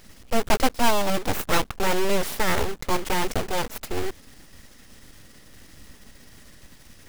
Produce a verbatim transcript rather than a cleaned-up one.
He particularly disliked when Lu Xun told Jiang to dance too.